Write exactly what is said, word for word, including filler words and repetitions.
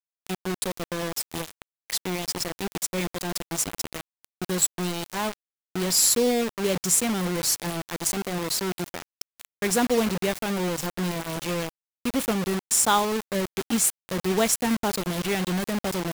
we talk about uh, experiences, I think it's very important to listen to them because we have we are so we are the same and we are, um, at the same time we are so different. For example, when the Biafran War was happening in Nigeria, people from the south, uh, the east, uh, the western part of Nigeria and the northern part of